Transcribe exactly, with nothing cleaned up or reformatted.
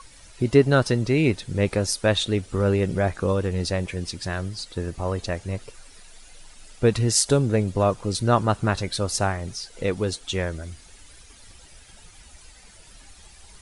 He did not indeed make a specially brilliant record in his entrance exams to the Polytechnic. But his stumbling block was not mathematics or science, it was German.